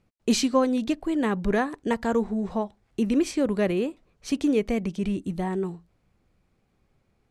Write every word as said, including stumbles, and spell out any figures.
Icigo nyingĩ kwĩna mbura na karũhuho. Ithimi cia ũrugarĩ cikinyĩte digrii ithano.